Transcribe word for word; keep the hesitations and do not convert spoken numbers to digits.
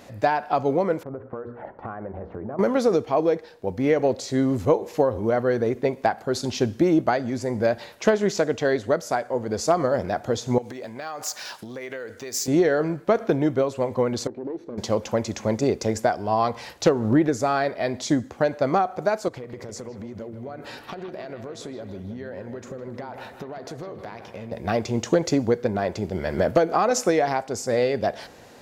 that of a woman for the first time in history. Now, members of the public will be able to vote for whoever they think that person should be by using the Treasury Secretary's website over the summer, and that person will be announced later this year. But the new bills won't go into circulation until twenty twenty. It takes that long to redesign and to print them up, but that's okay because it'll be the one hundredth anniversary of the year in which women got the right to vote back in nineteen twenty with the nineteenth Amendment. But honestly, I have to say that